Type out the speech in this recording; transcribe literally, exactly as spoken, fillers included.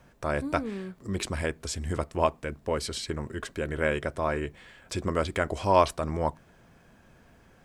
Tai että mm. miksi mä heittäisin hyvät vaatteet pois, jos siinä on yksi pieni reikä. Tai sitten mä myös ikään kuin haastan mua